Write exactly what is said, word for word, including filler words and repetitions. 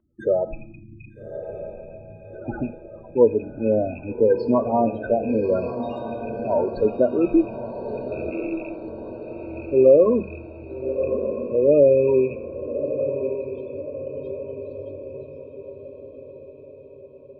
trap. Wasn't, yeah, okay, it's not hard to trap me then. I'll take that with you. Hello? Hello?